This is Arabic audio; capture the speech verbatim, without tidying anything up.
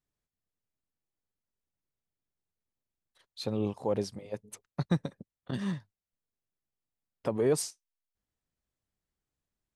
عشان الخوارزميات. طب ايه يص...